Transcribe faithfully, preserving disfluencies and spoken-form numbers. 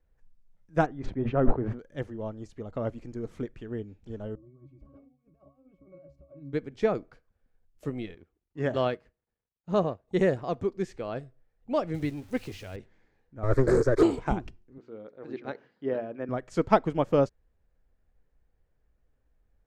that used to be a joke with everyone. Used to be like, oh, if you can do a flip, you're in. You know, a bit of a joke from you. Yeah. Like, oh yeah, I booked this guy. It might have even been Ricochet. No, I think it was actually Pac. It was a, a was it Pac? Yeah, and then like so Pac was my first.